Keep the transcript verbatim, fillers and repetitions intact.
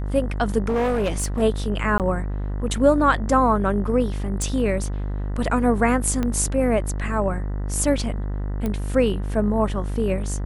Think of the glorious waking hour, which will not dawn on grief and tears, but on a ransomed spirit's power, certain and free from mortal fears.